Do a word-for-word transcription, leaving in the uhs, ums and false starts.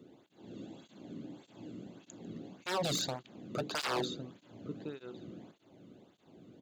Эдисон, ПТС, ПТС.